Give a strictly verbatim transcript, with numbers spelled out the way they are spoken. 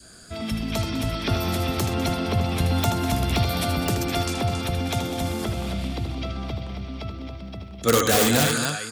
Prodajna